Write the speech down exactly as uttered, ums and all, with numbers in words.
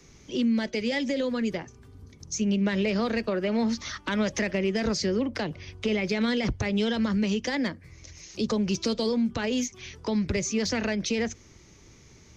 inmaterial de la humanidad. Sin ir más lejos, recordemos a nuestra querida Rocío Dúrcal, que la llaman la española más mexicana, y conquistó todo un país con preciosas rancheras